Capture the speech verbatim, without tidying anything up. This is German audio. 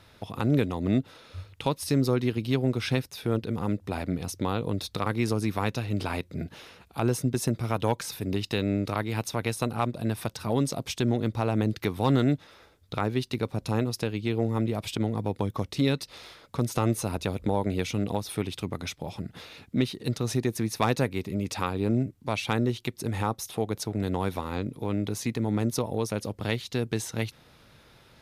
auch angenommen. Trotzdem soll die Regierung geschäftsführend im Amt bleiben erstmal und Draghi soll sie weiterhin leiten. Alles ein bisschen paradox, finde ich, denn Draghi hat zwar gestern Abend eine Vertrauensabstimmung im Parlament gewonnen, drei wichtige Parteien aus der Regierung haben die Abstimmung aber boykottiert. Constanze hat ja heute Morgen hier schon ausführlich drüber gesprochen. Mich interessiert jetzt, wie es weitergeht in Italien. Wahrscheinlich gibt es im Herbst vorgezogene Neuwahlen und es sieht im Moment so aus, als ob Rechte bis Recht